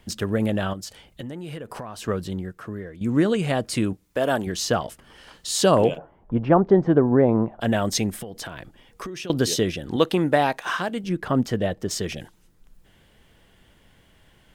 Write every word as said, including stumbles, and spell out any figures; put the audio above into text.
to ring announce, and then you hit a crossroads in your career. You really had to bet on yourself. So yeah. you jumped into the ring announcing full-time. Crucial decision. Yeah. Looking back, how did you come to that decision?